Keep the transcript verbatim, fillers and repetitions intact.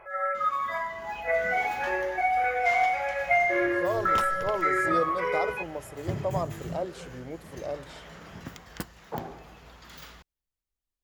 خالص خالص، زي ان انت عارف المصريين طبعا في القلش بيموتوا في القلش.